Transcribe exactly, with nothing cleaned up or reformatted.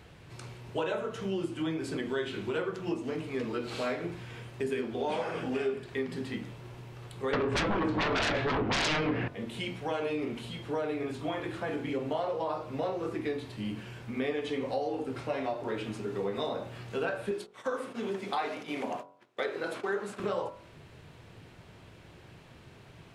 Whatever tool is doing this integration, whatever tool is linking in libclang, is a long-lived entity. Right? And keep running and keep running, and it's going to kind of be a monolithic entity managing all of the Clang operations that are going on. Now that fits perfectly with the I D E model, right? And that's where it was developed.